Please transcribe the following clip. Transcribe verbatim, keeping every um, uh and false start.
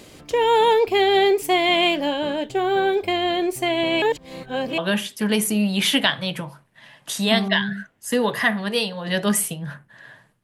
Drunken sailor, drunken sailor。找个就类似于仪式感那种体验感，所以我看什么电影我觉得都行。